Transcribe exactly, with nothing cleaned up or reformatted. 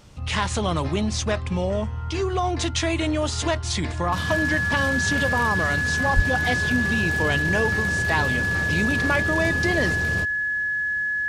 Castle on a windswept moor? Do you long to trade in your sweatsuit for a hundred-pound suit of armor and swap your S U V for a noble stallion? Do you eat microwave dinners?